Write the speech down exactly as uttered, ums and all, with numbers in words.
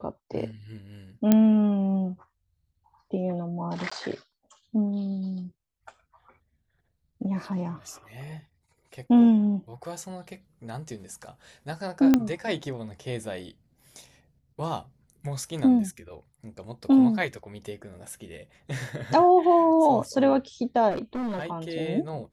かって、うん、うんうん、っていうのもあるし、うん、いやはや。そうですね。結構、うん、僕はそのけ、なんていうんですか、なかなかでかい規模な経済はもう好きなんですけど、なんかもっと細かいとこ見ていくのが好きで、おお、その、それは聞きたい。どんな背感じ？景の